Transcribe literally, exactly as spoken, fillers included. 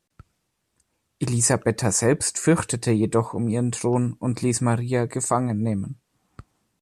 Elisabetta selbst fürchtete jedoch um ihren Thron und ließ Maria gefangen nehmen.